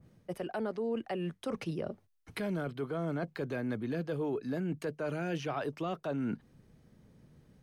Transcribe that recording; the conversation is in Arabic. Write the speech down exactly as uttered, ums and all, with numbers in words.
الأناضول التركية. كان أردوغان أكد أن بلاده لن تتراجع إطلاقا